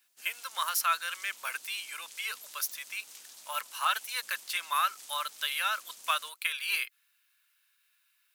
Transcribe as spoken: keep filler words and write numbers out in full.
हिंद महासागर में बढ़ती यूरोपीय उपस्थिति और भारतीय कच्चे माल और तैयार उत्पादों के लिए